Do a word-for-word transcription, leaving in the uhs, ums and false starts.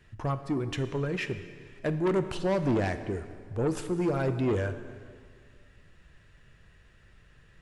promptu interpolation, and would applaud the actor both for the idea